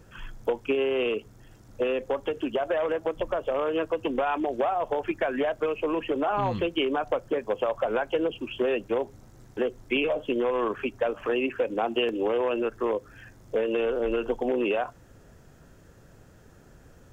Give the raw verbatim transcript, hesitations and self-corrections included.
porque eh, porque tú ya ves ahora en Puerto Casado nos acostumbrábamos, wow, wow, fiscalía, pero solucionado, mm. se llama cualquier cosa. Ojalá que no suceda. Yo les pido al señor fiscal Freddy Fernández de nuevo en nuestro en, en nuestra comunidad